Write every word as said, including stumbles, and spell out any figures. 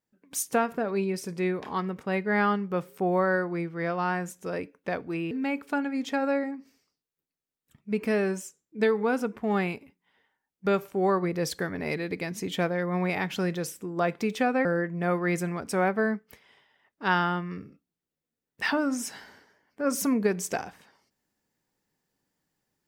stuff that we used to do on the playground before we realized like that we make fun of each other. Because there was a point before we discriminated against each other when we actually just liked each other for no reason whatsoever. Um, that was, that was some good stuff.